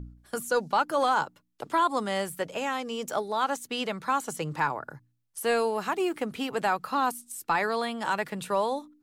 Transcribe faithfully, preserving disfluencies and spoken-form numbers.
So buckle up. The problem is that A I needs a lot of speed and processing power. So how do you compete without costs spiraling out of control?